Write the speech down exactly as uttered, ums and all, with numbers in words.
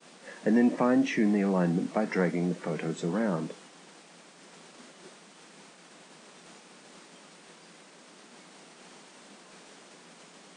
and then fine-tune the alignment by dragging the photos around.